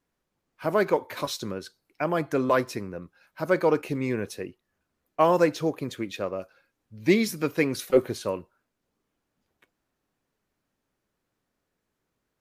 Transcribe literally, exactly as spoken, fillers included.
Have I got customers? Am I delighting them? Have I got a community? Are they talking to each other? These are the things focus on.